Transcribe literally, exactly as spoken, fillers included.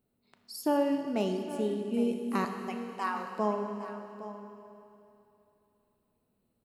雖未至於壓力爆煲